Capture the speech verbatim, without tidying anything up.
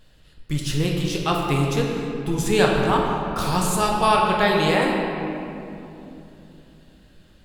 पिछले किश हफ्तें च तुसें अपना खासा भार घटाई लेआ ऐ!